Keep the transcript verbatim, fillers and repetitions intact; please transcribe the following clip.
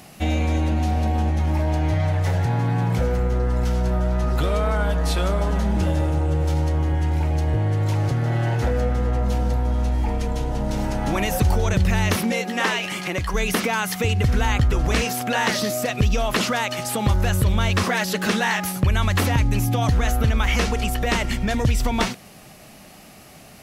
When it's a quarter past midnight and the gray skies fade to black, the waves splash and set me off track, so my vessel might crash or collapse when I'm attacked and start wrestling in my head with these bad memories from my